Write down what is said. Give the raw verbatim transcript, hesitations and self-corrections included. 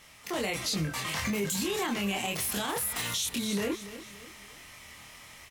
Collection mit jeder Menge Extras, Spielen